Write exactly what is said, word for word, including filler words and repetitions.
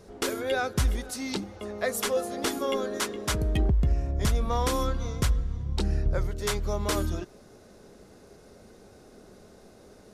Every activity exposed in the morning, in the morning, everything come out to